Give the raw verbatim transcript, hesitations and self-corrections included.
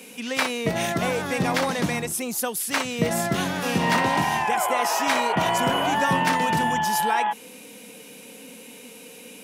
live. Everything I wanted, man, it seems so serious. Mm-hmm. That's that shit. So if you gon' do it, do it just like